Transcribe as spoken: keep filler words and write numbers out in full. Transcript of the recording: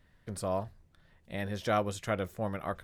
Arkansas, and his job was to try to form an Arkansas